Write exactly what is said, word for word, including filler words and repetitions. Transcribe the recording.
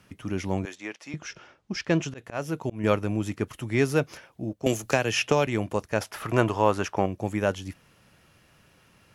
leituras longas de artigos, Os Cantos da Casa, com o melhor da música portuguesa, o Convocar a História, um podcast de Fernando Rosas com convidados diferentes.